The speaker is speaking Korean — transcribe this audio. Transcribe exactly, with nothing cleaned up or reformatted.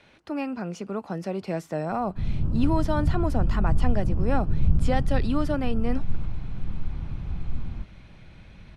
통행 방식으로 건설이 되었어요. 이 호선, 삼 호선 다 마찬가지고요. 지하철 이 호선에 있는